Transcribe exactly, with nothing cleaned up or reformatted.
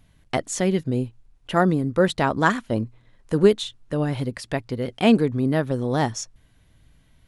At sight of me, Charmian burst out laughing, the which, though I had expected it, angered me nevertheless.